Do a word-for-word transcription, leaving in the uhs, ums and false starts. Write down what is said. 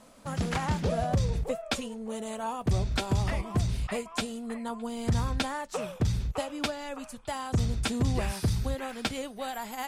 fifteen when it all broke off. eighteen and I went all natural. February two thousand two, I went on and did what I had